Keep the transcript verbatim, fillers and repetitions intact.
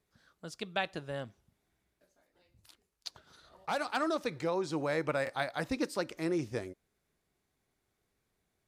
Let's get back to them. I don't I don't know if it goes away, but I, I, I think it's like anything.